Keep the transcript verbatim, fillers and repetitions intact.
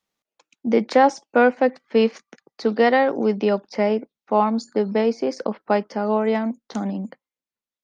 The just-perfect fifth, together with the octave, forms the basis of Pythagorean tuning.